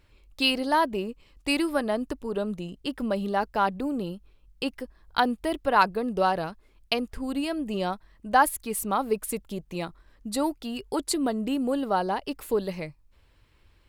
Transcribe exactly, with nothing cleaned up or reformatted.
ਕੇਰਲਾ ਦੇ ਤਿਰੂਵਨੰਤਪੁਰਮ ਦੀ ਇੱਕ ਮਹਿਲਾ ਕਾਢੂ ਨੇ ਇੱਕ ਅੰਤਰ ਪਰਾਗਣ ਦੁਆਰਾ ਐਂਥੂਰੀਅਮ ਦੀਆਂ ਦਸ ਕਿਸਮਾਂ ਵਿਕਸਿਤ ਕੀਤੀਆਂ, ਜੋ ਕੀ ਉੱਚ ਮੰਡੀ ਮੁੱਲ ਵਾਲਾ ਇੱਕ ਫੁੱਲ ਹੈ।